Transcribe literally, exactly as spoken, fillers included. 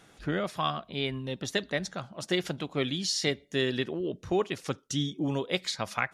høre fra en bestemt dansker. Og Stefan, du kan jo lige sætte lidt ord på det, fordi Uno X har faktisk